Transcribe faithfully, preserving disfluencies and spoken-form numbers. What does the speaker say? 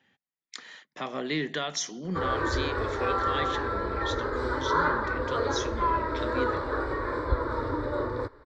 Parallel dazu nahm sie erfolgreich an Masterkursen und internationalen Klavierwettbewerben teil.